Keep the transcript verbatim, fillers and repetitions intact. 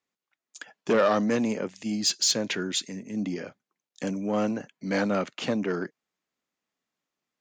There are many of these centres in India, and one Manav Kender